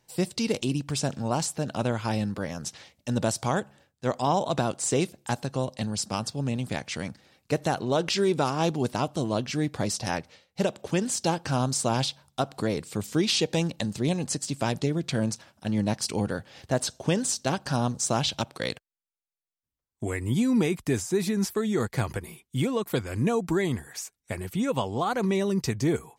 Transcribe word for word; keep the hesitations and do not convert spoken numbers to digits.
fifty to eighty percent less than other high-end brands. And the best part? They're all about safe, ethical, and responsible manufacturing. Get that luxury vibe without the luxury price tag. Hit up quince.com slash upgrade for free shipping and three sixty-five day returns on your next order. That's quince.com slash upgrade. When you make decisions for your company, you look for the no-brainers. And if you have a lot of mailing to do,